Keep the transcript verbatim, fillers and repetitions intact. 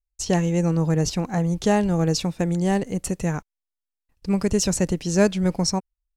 s'y arriver dans nos relations amicales, nos relations familiales, et cetera. De mon côté, sur cet épisode, je me concentre